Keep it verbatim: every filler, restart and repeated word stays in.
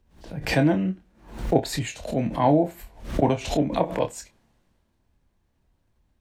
zu erkennen, ob sie stromauf- oder stromabwärts